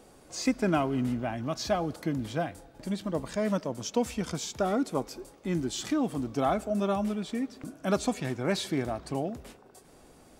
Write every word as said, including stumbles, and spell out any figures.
Wat zit er nou in die wijn? Wat zou het kunnen zijn? Toen is men op een gegeven moment op een stofje gestuit wat in de schil van de druif onder andere zit. En dat stofje heet resveratrol.